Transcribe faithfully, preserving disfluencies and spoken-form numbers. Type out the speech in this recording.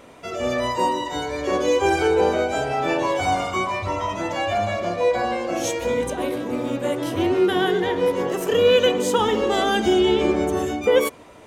Spielt euch, liebe Kinderlein, der Frühling scheint mal